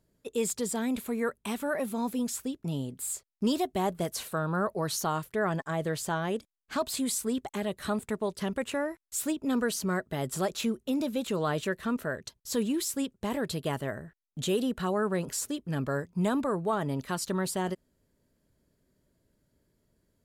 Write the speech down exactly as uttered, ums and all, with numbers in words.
is designed for your ever-evolving sleep needs. Need a bed that's firmer or softer on either side? Helps you sleep at a comfortable temperature? Sleep Number Smart Beds let you individualize your comfort, so you sleep better together. J D Power ranks Sleep Number number one in customer satisfaction.